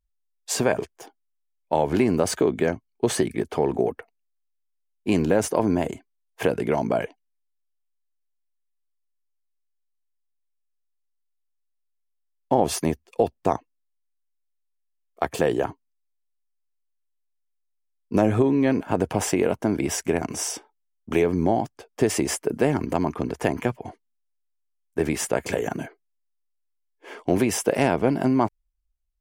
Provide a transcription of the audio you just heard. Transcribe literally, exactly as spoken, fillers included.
Svält av Linda Skugge och Sigrid Tollgård. Inläst av mig, Fredrik Granberg. Avsnitt åtta. Akleja. När hungern hade passerat en viss gräns blev mat till sist det enda man kunde tänka på. Det visste Akleja nu. Hon visste även en massa